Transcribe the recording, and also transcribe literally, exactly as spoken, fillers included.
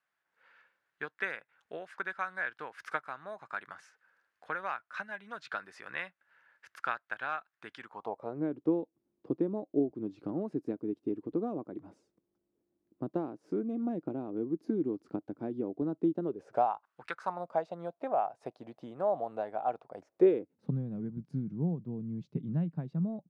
よって往復で考えるとふつかかんもかかります。これはかなりの時間ですよね。ふつかあったらできることを考えると、とても多くの時間を節約できていることがわかります。また数年前から ウェブ ツールを使った会議を行っていたのですが、お客様の会社によってはセキュリティの問題があるとか言って、そのような ウェブ ツールを導入していない会社も